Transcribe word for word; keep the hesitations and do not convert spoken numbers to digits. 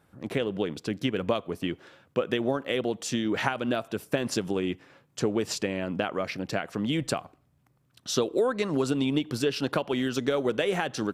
and Caleb Williams, to keep it a buck with you. But they weren't able to have enough defensively to withstand that rushing attack from Utah. So Oregon was in the unique position a couple years ago where they had to